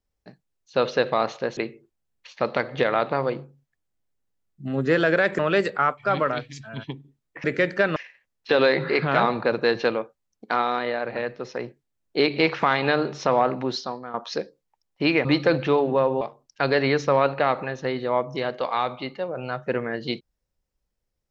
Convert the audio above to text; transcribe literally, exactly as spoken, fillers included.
सबसे फास्ट ऐसे शतक जड़ा था भाई। मुझे लग रहा है नॉलेज आपका बड़ा अच्छा है, क्रिकेट का। चलो एक, एक हाँ। काम करते हैं, चलो। हाँ यार, है तो सही। एक एक फाइनल सवाल पूछता हूँ मैं आपसे, ठीक है? अभी तक जो हुआ वो, अगर ये सवाल का आपने सही जवाब दिया तो आप जीते, वरना फिर मैं जीत।